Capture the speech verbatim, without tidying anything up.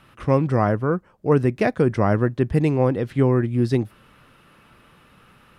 Chrome driver or the Gecko driver, depending on if you're using